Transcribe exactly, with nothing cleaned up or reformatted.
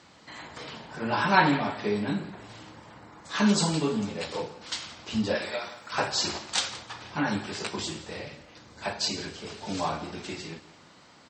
그러나 하나님 앞에는 한 성도님이라도 빈자리가 같이 하나님께서 보실 때 같이 그렇게 공허하게 느껴질